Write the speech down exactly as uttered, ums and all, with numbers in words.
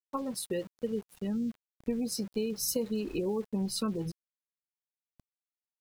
Par la suite, téléfilms, publicités, séries et autres émissions de diffusion.